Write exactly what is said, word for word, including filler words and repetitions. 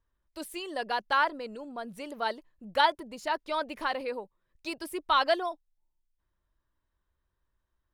ਤੁਸੀਂ ਲਗਾਤਾਰ ਮੈਨੂੰ ਮੰਜ਼ਿਲ ਵੱਲ ਗ਼ਲਤ ਦਿਸ਼ਾ ਕਿਉਂ ਦਿਖਾ ਰਹੇ ਹੋ? ਕੀ ਤੁਸੀਂ ਪਾਗਲ ਹੋ?